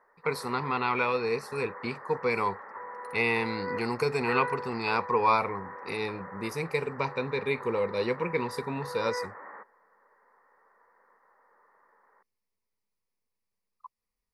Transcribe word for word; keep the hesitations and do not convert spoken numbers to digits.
Personas me han hablado de eso, del pisco, pero em, yo nunca he tenido la oportunidad de probarlo. Em, dicen que es bastante rico, la verdad. Yo porque no sé cómo se hace.